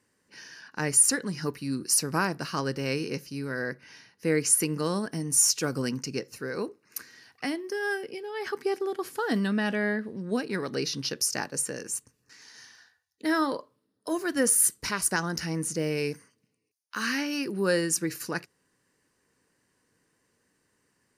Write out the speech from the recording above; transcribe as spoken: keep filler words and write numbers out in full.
I certainly hope you survive the holiday if you are very single and struggling to get through. And, uh, you know, I hope you had a little fun no matter what your relationship status is. Now, over this past Valentine's Day, I was reflecting